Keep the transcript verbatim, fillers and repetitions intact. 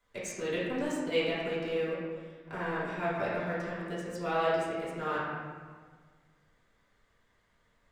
excluded from this, they definitely do, um, have, like, a hard time with this as well, I just think it's not